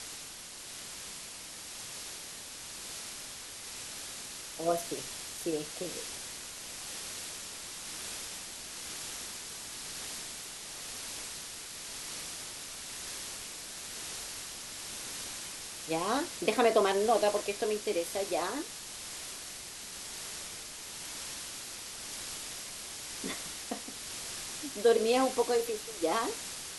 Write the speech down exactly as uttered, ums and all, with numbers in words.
Oh, sí, sí, es que ya, déjame tomar nota porque esto me interesa ya. Dormía un poco difícil ya.